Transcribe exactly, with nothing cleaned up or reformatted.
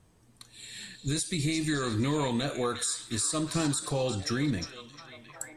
This behavior of neural networks is sometimes called dreaming.